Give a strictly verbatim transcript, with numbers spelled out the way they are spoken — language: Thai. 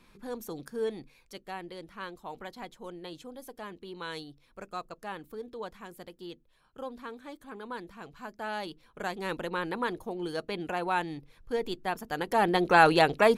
เพิ่มสูงขึ้นจากการเดินทางของประชาชนในช่วงเทศกาลปีใหม่ประกอบกับการฟื้นตัวทางเศรษฐกิจรวมทั้งให้คลังน้ำมันทางภาคใต้รายงานปริมาณน้ำมันคงเหลือเป็นรายวันเพื่อติดตามสถานการณ์ดังกล่าวอย่างใกล้